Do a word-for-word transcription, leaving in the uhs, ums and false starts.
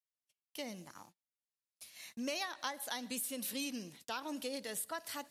Genau. Mehr als ein bisschen Frieden. Darum geht es. Gott hat